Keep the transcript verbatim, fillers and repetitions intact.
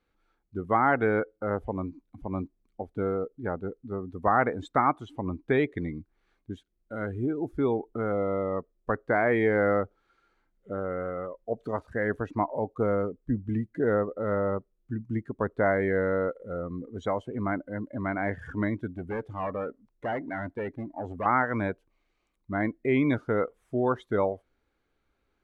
de waarde uh, van een, van een of de, ja, de, de, de waarde en status van een tekening. Dus uh, heel veel uh, partijen, uh, opdrachtgevers, maar ook uh, publiek, uh, uh, publieke partijen, um, zelfs in mijn, in mijn eigen gemeente, de wethouder, kijkt naar een tekening als waren het mijn enige voorstel